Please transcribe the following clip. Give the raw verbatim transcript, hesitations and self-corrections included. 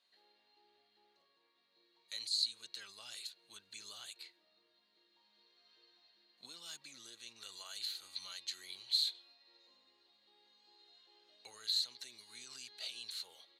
and see what their life would be like. Will I be living the life of my dreams? Or is something really painful